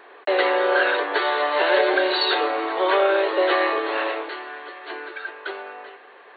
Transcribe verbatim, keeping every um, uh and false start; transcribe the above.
I miss you more than life.